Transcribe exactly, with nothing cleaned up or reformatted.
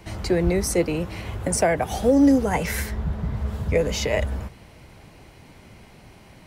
to a new city and started a whole new life, you're the shit.